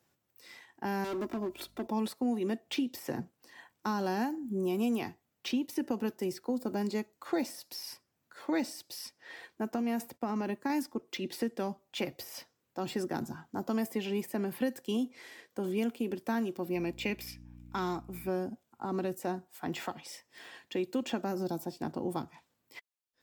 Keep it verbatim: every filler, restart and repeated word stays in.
Bo po, po polsku mówimy chipsy, ale nie, nie, nie. Chipsy po brytyjsku to będzie crisps, crisps. Natomiast po amerykańsku chipsy to chips. To się zgadza. Natomiast jeżeli chcemy frytki, to w Wielkiej Brytanii powiemy chips, a w Ameryce french fries. Czyli tu trzeba zwracać na to uwagę.